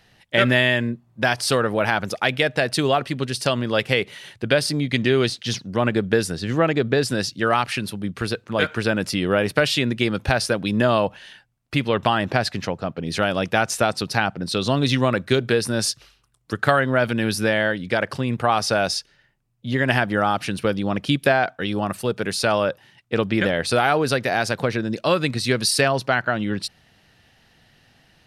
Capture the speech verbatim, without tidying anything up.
And yep. then that's sort of what happens. I get that too. A lot of people just tell me like, hey, the best thing you can do is just run a good business. If you run a good business, your options will be pre- like yep. presented to you, right? Especially in the game of pests that we know, people are buying pest control companies, right? Like that's that's what's happening. So as long as you run a good business, recurring revenue is there, you got a clean process, you're going to have your options, whether you want to keep that or you want to flip it or sell it, it'll be yep. there. So I always like to ask that question. And then the other thing, because you have a sales background, you're